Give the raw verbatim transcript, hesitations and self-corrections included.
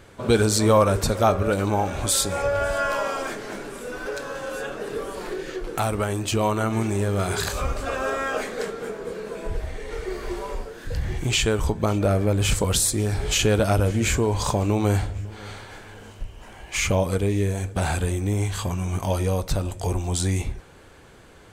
بر زیارت قبر امام حسین. اربعین جانمون یه وقت. این شعر خب بند اولش فارسیه، شعر عربیشو خانوم شاعره بحرینی خانوم آیات القرمزی